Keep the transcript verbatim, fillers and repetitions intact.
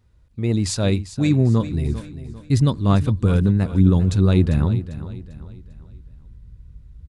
Merely say, "We will not live." Is not life a burden that we long to lay down?